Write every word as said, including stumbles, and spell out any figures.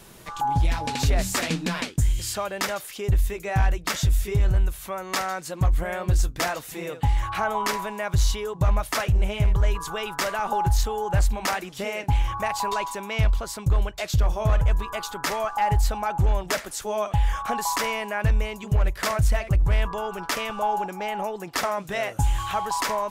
reality check same night. It's hard enough here to figure out how you should feel. In the front lines of my realm is a battlefield. I don't even have a shield, but my fighting hand blades wave, but I hold a tool, that's my mighty band. Matching like demand, plus I'm going extra hard. Every extra bar added to my growing repertoire. Understand, not a man you wanna contact, like Rambo and Camo in a manhole in combat. I respond